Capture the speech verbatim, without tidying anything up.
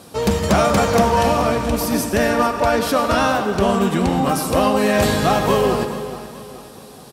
Cada cowboy de um sistema apaixonado, dono de uma só mulher, lavou